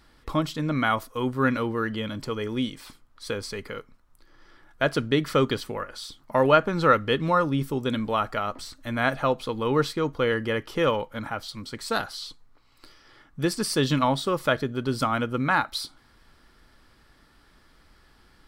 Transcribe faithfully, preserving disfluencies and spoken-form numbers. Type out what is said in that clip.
punched in the mouth over and over again until they leave, says Seikote. That's a big focus for us. Our weapons are a bit more lethal than in Black Ops, and that helps a lower skill player get a kill and have some success. This decision also affected the design of the maps.